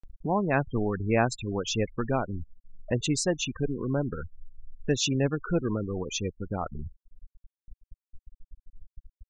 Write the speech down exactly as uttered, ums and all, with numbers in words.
Long afterward he asked her what she had forgotten, and she said she couldn't remember, that she never could remember what she had forgotten.